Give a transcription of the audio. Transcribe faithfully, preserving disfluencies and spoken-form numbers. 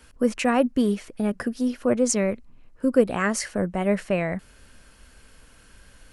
With dried beef and a cookie for dessert, who could ask for better fare?